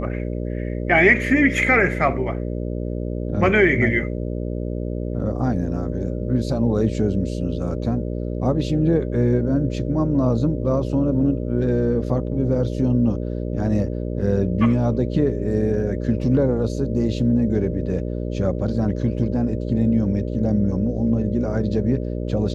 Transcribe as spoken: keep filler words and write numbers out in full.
var. Yani hepsinde bir çıkar hesabı var. Evet, bana öyle geliyor. Evet, aynen abi. Sen olayı çözmüşsün zaten. Abi şimdi e, ben çıkmam lazım. Daha sonra bunun e, farklı bir versiyonunu, yani e, dünyadaki e, kültürler arası değişimine göre bir de şey yaparız. Yani kültürden etkileniyor mu, etkilenmiyor mu? Onunla ilgili ayrıca bir çalışma